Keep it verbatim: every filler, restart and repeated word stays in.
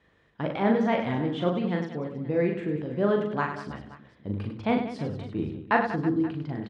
I am as I am, and shall be henceforth in very truth a village blacksmith, and content so to be, absolutely content.